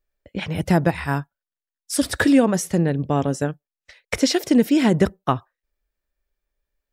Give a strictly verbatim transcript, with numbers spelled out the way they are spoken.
يعني أتابعها، صرت كل يوم أستنى المبارزة. اكتشفت إن فيها دقة،